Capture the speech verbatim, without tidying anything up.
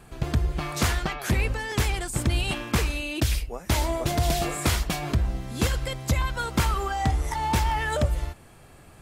Trying to creep a little sneak peek. What? What? You could travel the world.